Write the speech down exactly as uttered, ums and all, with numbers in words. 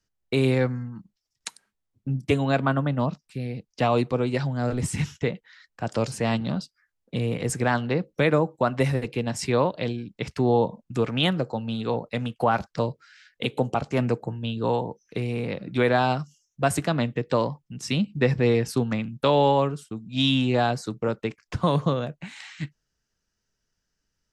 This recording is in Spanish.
Eh, tengo un hermano menor que ya hoy por hoy ya es un adolescente, catorce años, eh, es grande, pero cuando, desde que nació, él estuvo durmiendo conmigo en mi cuarto, eh, compartiendo conmigo. Eh, yo era básicamente todo, ¿sí? Desde su mentor, su guía, su protector,